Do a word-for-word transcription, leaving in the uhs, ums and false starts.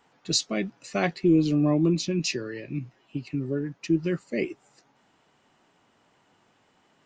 Despite the fact he was a Roman centurion, he converted to their faith.